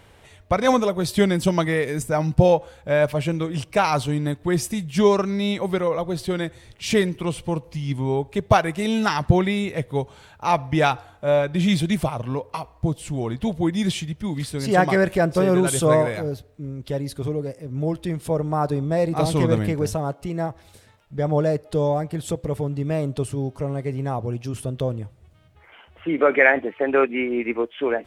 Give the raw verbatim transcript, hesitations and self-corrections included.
Parliamo della questione, insomma, che sta un po' eh, facendo il caso in questi giorni, ovvero la questione centro sportivo, che pare che il Napoli, ecco, abbia eh, deciso di farlo a Pozzuoli. Tu puoi dirci di più, visto che sì, insomma, anche perché Antonio Russo, eh, chiarisco solo che è molto informato in merito, anche perché questa mattina abbiamo letto anche il suo approfondimento su Cronache di Napoli, giusto Antonio? Sì, poi chiaramente essendo di, di Pozzuoli,